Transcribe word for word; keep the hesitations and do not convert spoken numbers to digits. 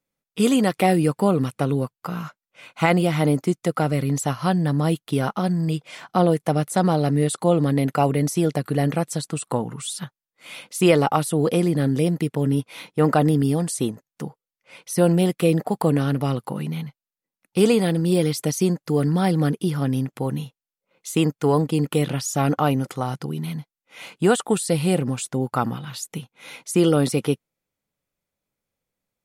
Elina käy jo kolmatta luokkaa. Hän ja hänen tyttökaverinsa Hanna, Maikki ja Anni aloittavat samalla myös kolmannen kauden Siltakylän ratsastuskoulussa. Siellä asuu Elinan lempiponi, jonka nimi on Sinttu. Se on melkein kokonaan valkoinen. Elinan mielestä Sinttu on maailman ihanin poni. Sinttu onkin kerrassaan ainutlaatuinen. Joskus se hermostuu kamalasti. Silloin se ke-